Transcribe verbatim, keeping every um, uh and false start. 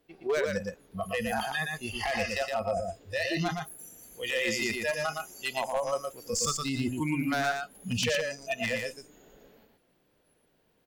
ورد بقينا احنا في حالة يقظة دائمة وجاهزية تامة لمقاومة والتصدي لكل ما من شأنه أن يهدد